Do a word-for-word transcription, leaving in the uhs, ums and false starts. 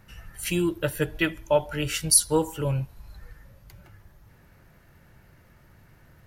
Few effective operations were flown.